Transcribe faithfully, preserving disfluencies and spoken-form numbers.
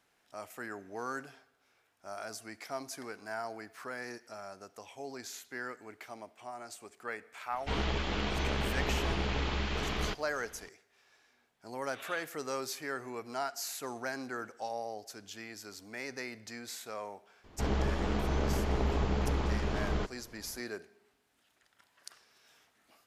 uh, for your word. Uh, as we come to it now, we pray uh, that the Holy Spirit would come upon us with great power, with conviction, with clarity. And Lord, I pray for those here who have not surrendered all to Jesus. May they do so today. Amen. Please be seated.